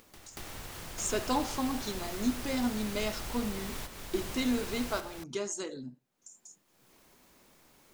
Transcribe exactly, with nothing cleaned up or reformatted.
Cet enfant qui n'a ni père ni mère connus est élevé par une gazelle.